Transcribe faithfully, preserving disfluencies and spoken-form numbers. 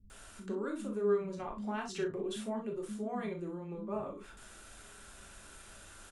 The roof of the room was not plastered, but was formed of the flooring of the room above.